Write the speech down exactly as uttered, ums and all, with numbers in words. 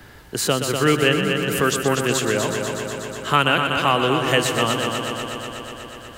The sons of Reuben, the firstborn of Israel, Hanak, Palu, Hezron.